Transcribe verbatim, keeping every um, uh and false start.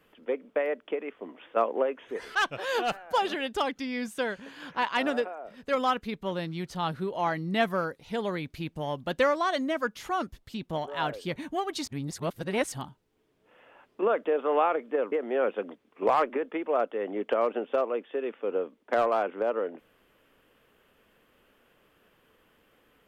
It's Big Bad Kitty from Salt Lake City. Pleasure to talk to you, sir. I, I know that there are a lot of people in Utah who are never Hillary people, but there are a lot of never Trump people right. out here. What would you say for this, huh? Look, there's a lot of you know, there's a lot of good people out there in Utah. I was in Salt Lake City for the paralyzed veterans.